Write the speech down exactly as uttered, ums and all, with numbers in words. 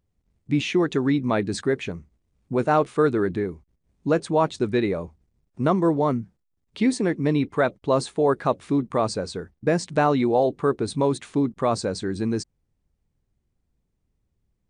Be sure to read my description. Without further ado, let's watch the video. Number one. Cuisinart Mini Prep Plus four cup Food Processor, best value all-purpose most food processors in this.